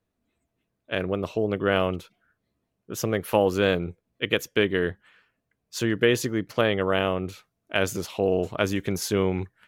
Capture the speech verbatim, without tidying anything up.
And when the hole in the ground, if something falls in, it gets bigger. So you're basically playing around as this hole, as you consume